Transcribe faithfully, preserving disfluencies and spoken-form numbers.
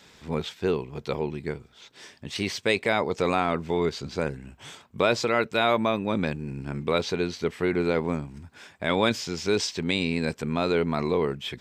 was filled with the Holy Ghost. And she spake out with a loud voice and said, Blessed art thou among women, and blessed is the fruit of thy womb. And whence is this to me, that the mother of my Lord should